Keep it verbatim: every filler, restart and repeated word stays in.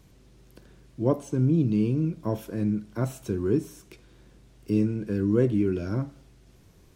What's the meaning of an asterisk in a regular?